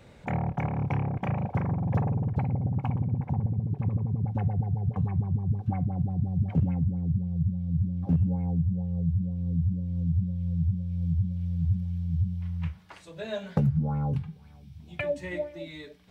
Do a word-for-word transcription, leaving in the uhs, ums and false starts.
So then you can take the